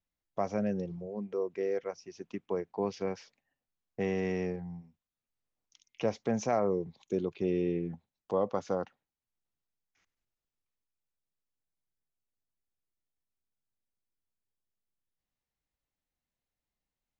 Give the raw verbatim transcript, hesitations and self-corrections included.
pasan en el mundo, guerras y ese tipo de cosas. Eh, ¿Qué has pensado de lo que pueda pasar?